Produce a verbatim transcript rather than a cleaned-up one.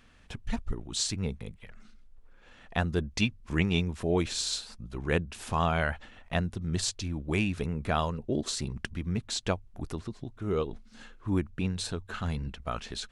Pepper was singing again, and the deep ringing voice, the red fire, and the misty waving gown all seemed to be mixed up with the little girl who had been so kind about his